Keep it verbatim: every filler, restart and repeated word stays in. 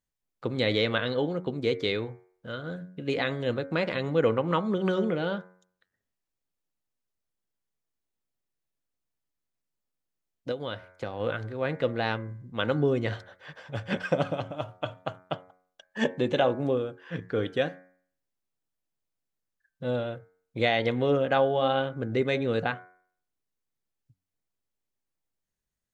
Cũng nhờ vậy mà ăn uống nó cũng dễ chịu đó, đi ăn rồi mát mát, ăn với đồ nóng nóng nướng nướng rồi đó. Đúng rồi, trời ơi, ăn cái quán cơm lam mà nó mưa nha. Đi tới đâu cũng mưa, cười chết. Ờ, gà nhà mưa đâu, ờ, mình đi mấy người ta?